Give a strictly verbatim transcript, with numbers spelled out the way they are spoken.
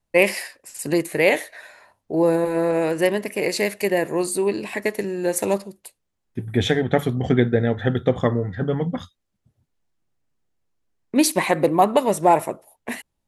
فراخ، صينية فراخ، وزي ما انت كده شايف كده الرز والحاجات السلطات. تبقى شكلك بتعرف تطبخي جدا يعني، وبتحب الطبخ عموما، بتحب المطبخ. مش بحب المطبخ بس بعرف اطبخ.